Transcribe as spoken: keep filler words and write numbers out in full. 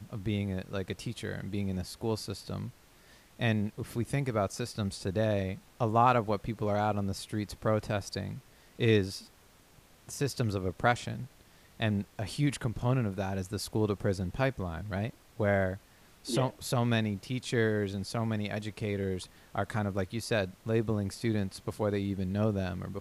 of being a, like a teacher and being in the school system. And if we think about systems today, a lot of what people are out on the streets protesting is systems of oppression. And a huge component of that is the school to prison pipeline, right? Where so, yeah. so many teachers and so many educators are kind of, like you said, labeling students before they even know them or